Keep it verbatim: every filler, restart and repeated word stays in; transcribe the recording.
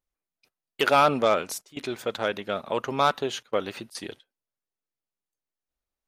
Iran war als Titelverteidiger automatisch qualifiziert.